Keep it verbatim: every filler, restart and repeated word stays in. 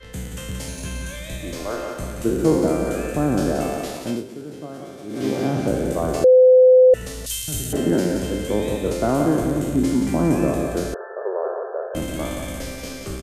The co-founder, Finally Out, and the certified digital asset advisor has experience as both the founder and chief compliance officer.